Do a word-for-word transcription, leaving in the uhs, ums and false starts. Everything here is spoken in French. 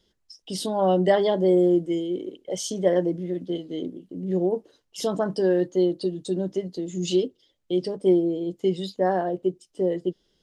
qui sont derrière des, des assis derrière des, bu des, des bureaux, qui sont en train de te, te, te, te noter, de te juger. Et toi, tu es, es juste là avec tes petites, tes